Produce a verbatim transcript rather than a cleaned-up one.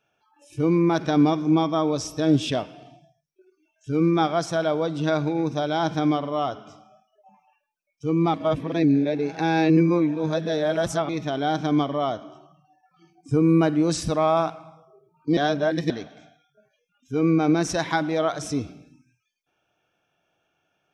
ثم تمضمض واستنشق، ثم غسل وجهه ثلاث مرات، ثم قفر ملئان مجهد يلسق ثلاث مرات، ثم اليسرى من ذلك، ثم مسح برأسه